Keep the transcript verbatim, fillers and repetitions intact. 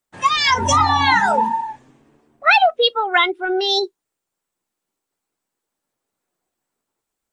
Go, go! Why do people run from me?